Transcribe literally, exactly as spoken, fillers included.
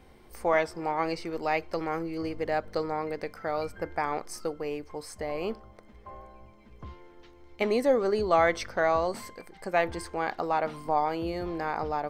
for as long as you would like. The longer you leave it up, the longer the curls, the bounce, the wave will stay. And these are really large curls because I just want a lot of volume, not a lot of